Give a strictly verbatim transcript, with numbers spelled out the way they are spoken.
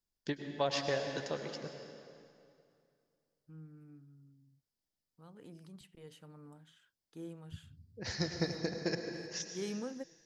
Bir başka yerde tabii ki de. Hmm. Vallahi ilginç bir yaşamın var. Gamer. Gamer ve